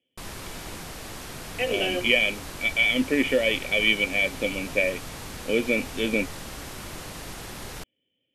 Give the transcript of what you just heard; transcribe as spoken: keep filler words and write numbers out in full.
And, yeah, I, I'm pretty sure I, I've even had someone say, well, isn't, isn't